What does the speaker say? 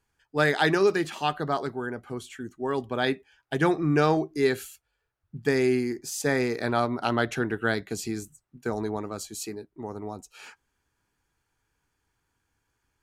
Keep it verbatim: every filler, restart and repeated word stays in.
Like, I know that they talk about like we're in a post-truth world, but I, I don't know if they say, and um, I might turn to Greg because he's the only one of us who's seen it more than once.